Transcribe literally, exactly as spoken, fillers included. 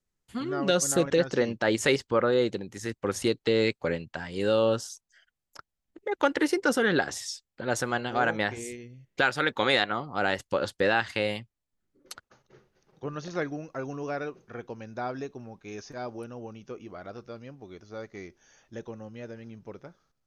Una, Mm, una doce, vaina tres, así. treinta y seis por día y treinta y seis por siete, cuarenta y dos. Mira, con trescientos soles la haces a la semana. Ahora me Ok. has. Claro, solo en comida, ¿no? Ahora es po- hospedaje. ¿Conoces algún, algún lugar recomendable como que sea bueno, bonito y barato también? Porque tú sabes que la economía también importa.